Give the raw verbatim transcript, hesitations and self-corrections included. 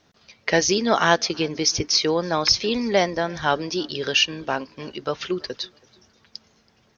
Casino-artige Investitionen aus vielen Ländern haben die irischen Banken überflutet.